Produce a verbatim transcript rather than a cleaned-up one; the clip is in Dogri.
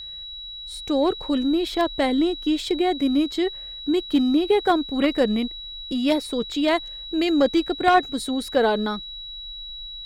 स्टोर खु'ल्लने शा पैह्लें किश गै दिनें च में किन्ने गै कम्म पूरे करने न, इ'यै सोचियै में मती घबराट मसूस करा 'रना आं।